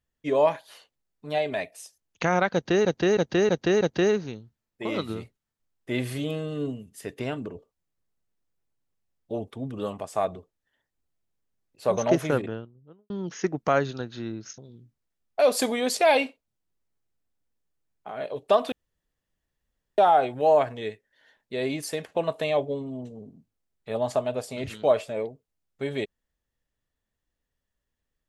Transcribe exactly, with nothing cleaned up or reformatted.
Bjork em IMAX. Caraca, teve, teve, teve, teve, teve. Quando? Teve. Teve em setembro, outubro do ano passado. Só Não que eu não fiquei fui ver. sabendo. Eu não sigo página de. São- Ah, eu sigo o U C I. Ah, o tanto U C I, Warner. E aí, sempre quando tem algum relançamento assim, eles Uhum. postam, né? Eu fui ver.